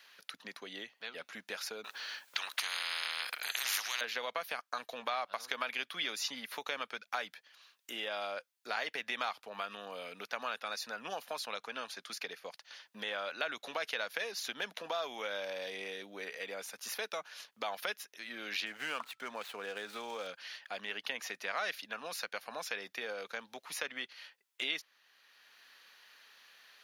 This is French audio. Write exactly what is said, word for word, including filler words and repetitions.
toutes nettoyées. Il n'y a plus personne. Donc, euh, je vois, je la vois pas faire un combat parce ah ouais. que malgré tout, il y a aussi, il faut quand même un peu de hype. Et euh, la hype, elle démarre pour Manon, euh, notamment à l'international. Nous, en France, on la connaît, on sait tous qu'elle est forte. Mais euh, là, le combat qu'elle a fait, ce même combat où, euh, où elle est insatisfaite, hein, bah en fait, euh, j'ai vu un petit peu moi sur les réseaux euh, américains, et cetera. Et finalement, sa performance, elle a été euh, quand même beaucoup saluée. Et